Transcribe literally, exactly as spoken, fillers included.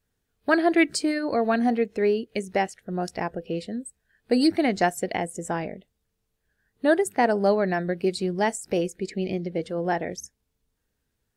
one hundred two or one hundred three is best for most applications, but you can adjust it as desired. Notice that a lower number gives you less space between individual letters.